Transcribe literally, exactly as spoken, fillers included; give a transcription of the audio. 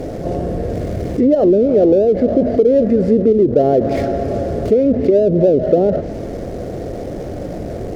E além, é lógico, previsibilidade. Quem quer voltar